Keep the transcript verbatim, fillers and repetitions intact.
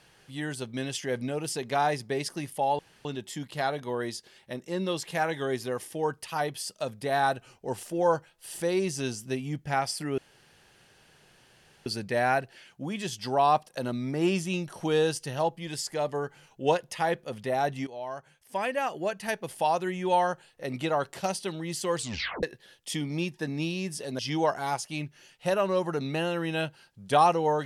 years of ministry, I've noticed that guys basically fall into two categories, and in those categories there are four types of dad, or four phases that you pass through as a dad. We just dropped an amazing quiz to help you discover what type of dad you are. Find out what type of father you are and get our custom resources to meet the needs and that you are asking. Head on over to men arena dot org.